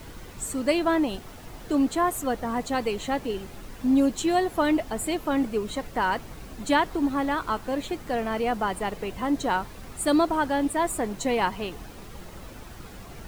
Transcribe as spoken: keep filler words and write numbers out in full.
सुदैवाने तुमच्या स्वतःच्या देशातील म्युच्युअल फंड असे फंड देऊ शकतात ज्यात तुम्हाला आकर्षित करणाऱ्या बाजारपेठांच्या समभागांचा संचय आहे.